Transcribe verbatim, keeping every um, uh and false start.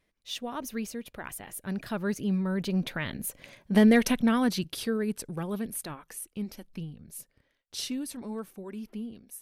Schwab's research process uncovers emerging trends. Then their technology curates relevant stocks into themes. Choose from over forty themes.